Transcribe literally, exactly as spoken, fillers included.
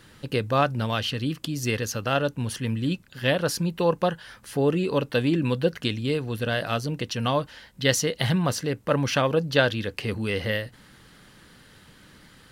के बाद नवाज शरीफ की ज़ेर सदारत मुस्लिम लीग गैर रस्मी तौर पर फौरी और तवील मुद्दत के लिए वज़राए आज़म के चुनाव जैसे अहम मसले पर मुशावरत जारी रखे हुए है।